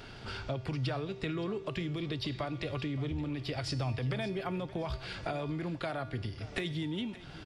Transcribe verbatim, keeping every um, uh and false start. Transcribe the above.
pour jàll te loolu oto yu bëri da ciy paan te oto yu bëri mën na ci accidenté beneen bi am na ko wax mbirum car rapide yi tey jii nii